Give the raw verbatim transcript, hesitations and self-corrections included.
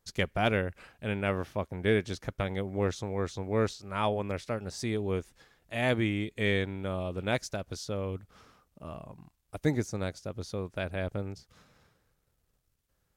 get better, and it never fucking did. It just kept on getting worse and worse and worse. Now when they're starting to see it with Abby in uh, the next episode, um, I think it's the next episode that happens.